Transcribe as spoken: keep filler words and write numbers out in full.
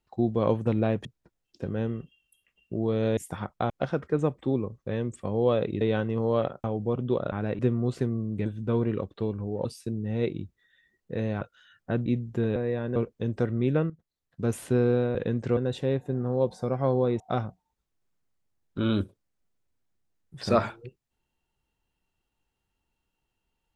كوبا افضل لاعب، تمام، واستحقها، اخد كذا بطولة، فاهم؟ فهو يعني هو او برضو على ايد موسم جامد في دوري الابطال، هو اصلا النهائي آه، قد ايد آه، يعني انتر ميلان، بس آه، انتر انا شايف ان هو بصراحة هو يستحقها. امم. صح. فاهم؟